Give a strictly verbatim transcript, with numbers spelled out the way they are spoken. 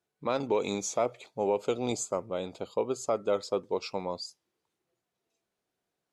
من با این سبک موافق نیستم و انتخاب صد درصد با شماست.